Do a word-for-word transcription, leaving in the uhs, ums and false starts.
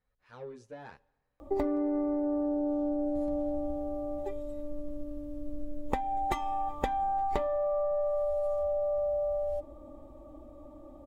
How is that?